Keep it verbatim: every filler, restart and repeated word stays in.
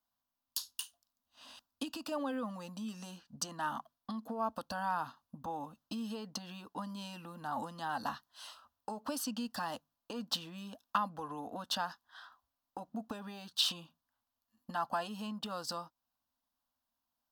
Ikike nwere onwe niile dị na nkwụwapụtara a bụ ihe dịrị onye elu na onye ala. O kwesịghị ka ejiri agbụrụ ụcha, okpukperechi nakwa ihe ndị ọzọ